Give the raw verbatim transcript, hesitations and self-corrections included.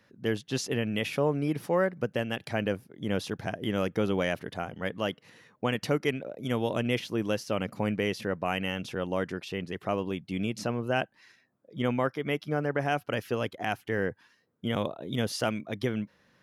there's just an initial need for it, but then that kind of, you know, surpass, you know, like goes away after time, right? Like when a token, you know, will initially list on a Coinbase or a Binance or a larger exchange, they probably do need some of that, you know, market making on their behalf. But I feel like after, you know, you know, some a given